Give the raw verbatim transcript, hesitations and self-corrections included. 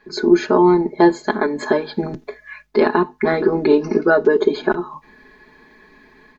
Zuschauern erste Anzeichen der Abneigung gegenüber Bötticher auf.